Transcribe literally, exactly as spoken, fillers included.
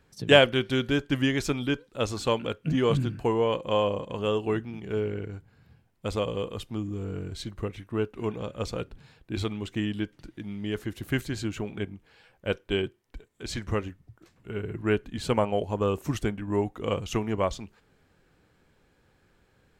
Ja, det, det, det, det virker sådan lidt, altså som, at de også lidt prøver at, at redde ryggen, øh, altså at, at smide uh, C D Projekt Red under, altså at det er sådan måske lidt en mere halvtreds halvtreds situation, end at uh, C D Projekt uh, Red i så mange år har været fuldstændig rogue, og Sony er bare sådan,